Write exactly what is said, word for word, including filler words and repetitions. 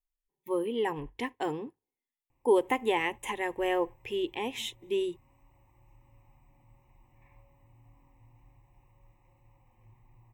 với lòng trắc ẩn của tác giả Tara Well, P H D.